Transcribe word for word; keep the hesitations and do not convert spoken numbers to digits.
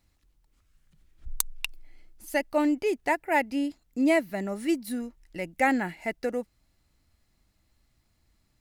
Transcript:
Sekondi Takoradi nye Venovidu le Ghana heto ɖo.